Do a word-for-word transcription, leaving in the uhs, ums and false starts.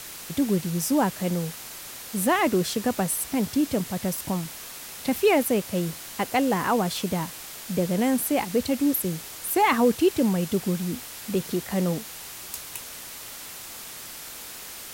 Maiduguri zuwa Kano. Za a doshi gabas kan titin Fataskum. Tafiyar zai kai akalla awa shida. Daga nan sai a bi ta Dutse, sai a hau titin Maiduguri da ke Kano.